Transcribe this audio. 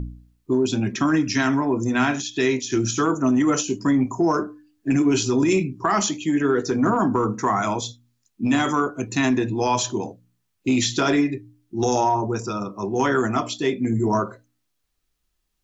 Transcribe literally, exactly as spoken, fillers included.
who was an attorney general of the United States, who served on the U S Supreme Court, and who was the lead prosecutor at the Nuremberg trials, never attended law school. He studied law with a, a lawyer in upstate New York,